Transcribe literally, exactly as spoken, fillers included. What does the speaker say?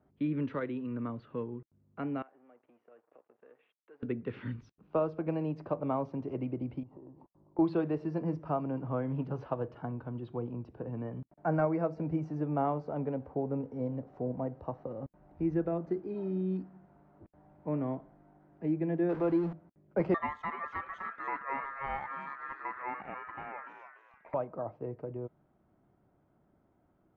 He even tried eating the mouse whole. And that is my pea-sized pufferfish. There's a big difference. First, we're going to need to cut the mouse into itty-bitty pieces. Also, this isn't his permanent home. He does have a tank. I'm just waiting to put him in. And now we have some pieces of mouse. I'm going to pour them in for my puffer. He's about to eat. Or not. Are you going to do it, buddy? Okay. Quite graphic, I do.